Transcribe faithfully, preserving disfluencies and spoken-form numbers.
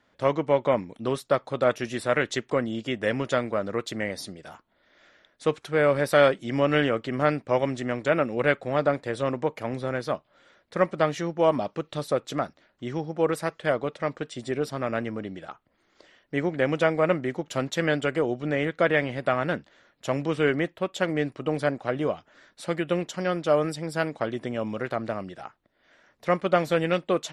더그 버검 노스다코다 주지사를 집권 이 기 내무장관으로 지명했습니다. 소프트웨어 회사 임원을 역임한 버검 지명자는 올해 공화당 대선 후보 경선에서 트럼프 당시 후보와 맞붙었었지만 이후 후보를 사퇴하고 트럼프 지지를 선언한 인물입니다. 미국 내무장관은 미국 전체 면적의 오분의 일가량에 해당하는 정부 소유 및 토착 및 부동산 관리와 석유 등 천연자원 생산 관리 등의 업무를 담당합니다. 트럼프 당선인은 또